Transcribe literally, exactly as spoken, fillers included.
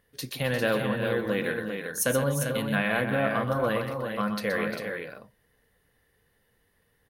to Canada one year later, later settling, settling in Niagara-on-the-Lake, Ontario. Ontario.